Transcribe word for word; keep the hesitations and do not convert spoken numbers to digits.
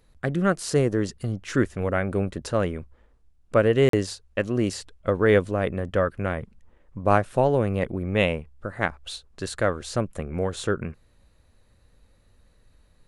I do not say there is any truth in what I am going to tell you, but it is, at least, a ray of light in a dark night. By following it we may, perhaps, discover something more certain.